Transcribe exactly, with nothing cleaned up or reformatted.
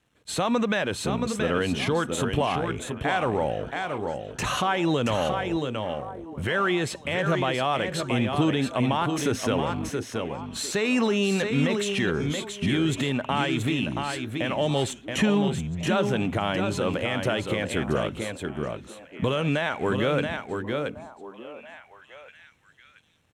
Some of the medicines, Some of the medicines that are in short supply, in short supply Adderall, Adderall, Tylenol, Tylenol, various, various antibiotics, antibiotics including amoxicillin, amoxicillin saline, saline mixtures, mixtures used in I Vs, I Vs and almost and two almost dozen kinds dozen of anti-cancer drugs. Anti drugs. But other than that, we're good. That, we're good.